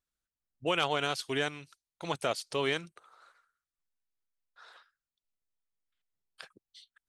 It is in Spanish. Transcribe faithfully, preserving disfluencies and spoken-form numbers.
Buenas, buenas, Julián. ¿Cómo estás? ¿Todo bien?